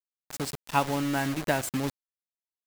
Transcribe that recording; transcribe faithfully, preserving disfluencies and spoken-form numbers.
اساس توانمندی دستمزد